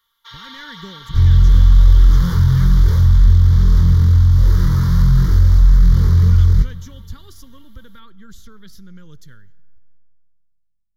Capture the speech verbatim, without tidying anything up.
Binary golds. We got you. Good. I'm good. Joel, tell us a little bit about your service in the military.